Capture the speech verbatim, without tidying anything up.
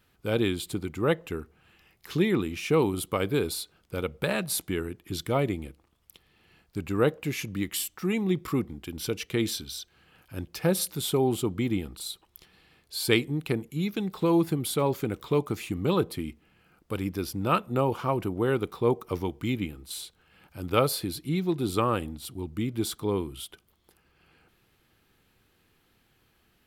that is, to the director, clearly shows by this that a bad spirit is guiding it. The director should be extremely prudent in such cases and test the soul's obedience. Satan can even clothe himself in a cloak of humility, but he does not know how to wear the cloak of obedience, and thus his evil designs will be disclosed.